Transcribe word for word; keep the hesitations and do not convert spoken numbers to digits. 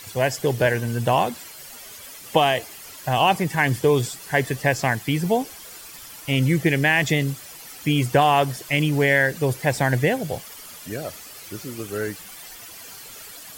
So that's still better than the dog. But uh, oftentimes those types of tests aren't feasible. And you can imagine these dogs anywhere those tests aren't available. Yeah, this is a very